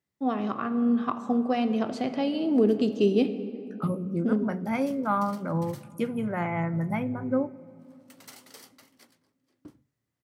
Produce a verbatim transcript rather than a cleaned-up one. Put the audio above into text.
Ngoài họ ăn họ không quen thì họ sẽ thấy mùi nó kỳ kỳ ấy. Ừ, nhiều lúc Ừm. mình thấy ngon đồ, giống như là mình thấy mắm ruốc.